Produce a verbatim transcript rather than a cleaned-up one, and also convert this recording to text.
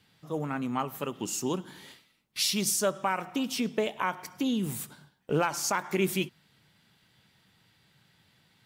un animal fără cusur și să participe activ la sacrificare.